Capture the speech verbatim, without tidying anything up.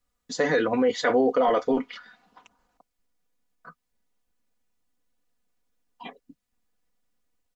سهل اللي هم يكسبوه كده على طول.